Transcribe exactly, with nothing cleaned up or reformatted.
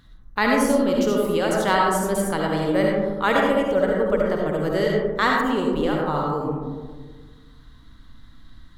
Anisometropia strabismus கலவையுடன் அடிக்கடி தொடர்புபடுத்தப்படுவது ஆம்பிலியோபியா ஆகும்.